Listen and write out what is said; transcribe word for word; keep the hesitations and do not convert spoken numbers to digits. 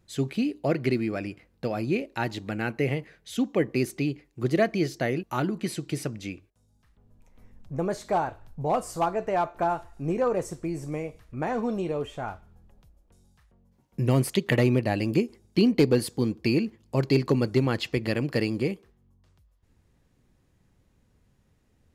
सूखी और ग्रेवी वाली। तो आइए आज बनाते हैं सुपर टेस्टी गुजराती स्टाइल आलू की सूखी सब्जी। नमस्कार, बहुत स्वागत है आपका नीरव रेसिपीज में। मैं हूं नीरव शाह। नॉनस्टिक कढ़ाई में डालेंगे तीन टेबलस्पून तेल और तेल को मध्यम आंच पे गरम करेंगे।